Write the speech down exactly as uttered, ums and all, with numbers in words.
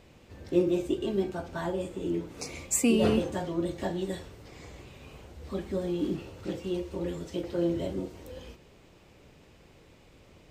¿Quién decía? Mi papá le decía yo. Sí. Ya que está dura esta vida. Porque hoy, pues sí, el pobre José todo enfermo.